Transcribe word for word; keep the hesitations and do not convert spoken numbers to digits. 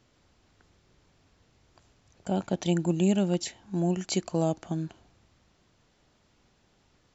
как отрегулировать мультиклапан